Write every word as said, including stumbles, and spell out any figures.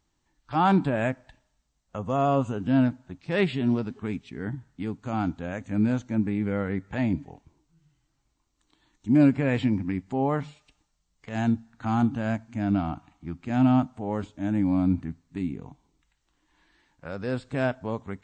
Contact involves identification with the creature you contact, and this can be very painful. Communication can be forced, can contact cannot. You cannot force anyone to feel. Uh, this cat book